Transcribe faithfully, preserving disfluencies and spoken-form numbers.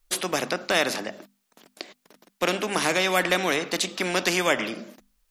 वस्तू भारतात तयार झाल्या. परंतु महागाई वाढल्यामुळे त्याची किंमतही वाढली.